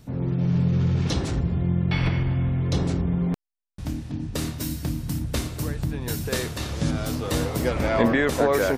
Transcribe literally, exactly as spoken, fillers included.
Raced in your tape. Yeah, that's all right. We got an hour. In beautiful okay. ocean.